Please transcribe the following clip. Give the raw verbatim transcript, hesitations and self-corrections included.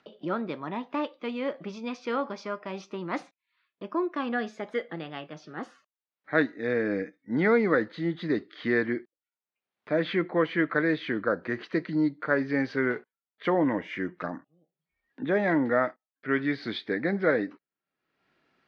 読んでもらいたいというビジネス書をご紹介しています。今回の一冊お願いいたします。はい、えー、匂いは一日で消える。体臭口臭加齢臭が劇的に改善する腸の習慣。ジャイアンがプロデュースして、現在